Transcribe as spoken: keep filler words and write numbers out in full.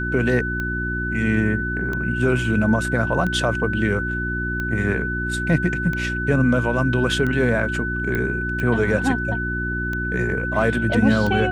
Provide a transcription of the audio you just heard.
böyle e, gözlüğüne, maskene falan çarpabiliyor. E, yanımda falan dolaşabiliyor yani çok e, şey oluyor gerçekten. E, ayrı bir E bu dünya şey oluyor.